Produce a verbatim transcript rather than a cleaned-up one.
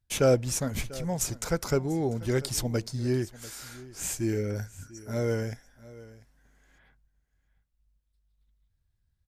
Chat abyssin, effectivement, c'est très très beau. On dirait qu'ils sont maquillés. C'est. euh, Ah ouais, ouais.